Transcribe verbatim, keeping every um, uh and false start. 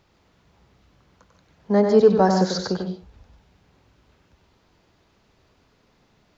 на дерибасовской